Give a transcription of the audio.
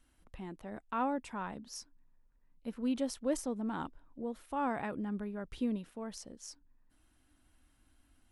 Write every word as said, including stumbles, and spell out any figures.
Panther, our tribes. If we just whistle them up, we'll far outnumber your puny forces.